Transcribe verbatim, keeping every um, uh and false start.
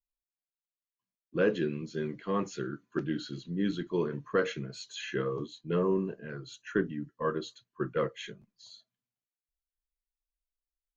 Legends in Concert produces musical impressionist shows known as Tribute Artist Productions.